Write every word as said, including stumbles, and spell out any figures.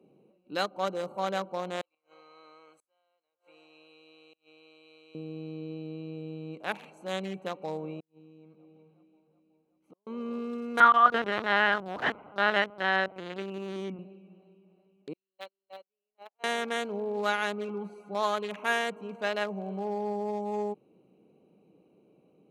لقد خلقنا أحسن تقويم ثم رددناه أسفل سافلين إلا الذين آمنوا وعملوا الصالحات فلهم